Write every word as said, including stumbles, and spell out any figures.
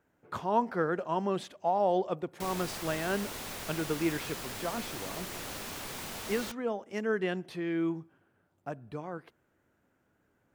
conquered almost all of the promised land under the leadership of Joshua, Israel entered into a dark